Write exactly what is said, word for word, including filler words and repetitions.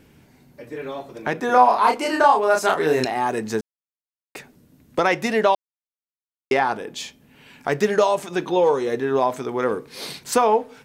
I did it all for the I did it all. I did it all. Well, that's not really an adage. But I did it all for the adage. I did it all for the glory. I did it all for the whatever. So